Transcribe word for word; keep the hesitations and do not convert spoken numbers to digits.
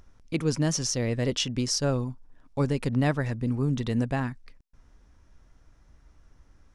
It was necessary that it should be so, or they could never have been wounded in the back.